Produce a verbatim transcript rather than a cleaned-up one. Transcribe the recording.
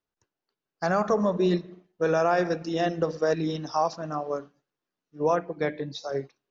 An automobile will arrive at the end of valley in half an hour. You are to get inside.